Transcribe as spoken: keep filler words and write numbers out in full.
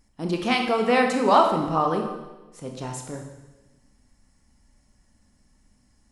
"And you can't go there too often, Polly," said Jasper.